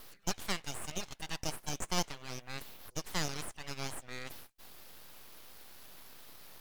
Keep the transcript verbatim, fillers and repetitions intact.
リキさんと一緒にお届けしていきたいと思います。リキさんよろしくお願いします。